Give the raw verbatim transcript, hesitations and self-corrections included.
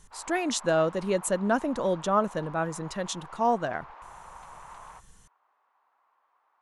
Strange, though, that he had said nothing to old Jonathan about his intention to call there.